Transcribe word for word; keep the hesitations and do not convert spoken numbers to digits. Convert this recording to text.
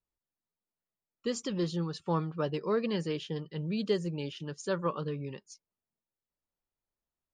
This division was formed by the organization and redesignation of several other units.